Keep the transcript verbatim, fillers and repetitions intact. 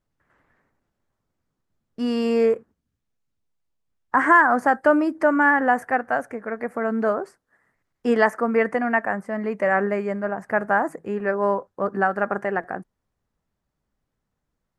Y, ajá, o sea, Tommy toma las cartas, que creo que fueron dos, y las convierte en una canción literal leyendo las cartas, y luego o- la otra parte de la canción.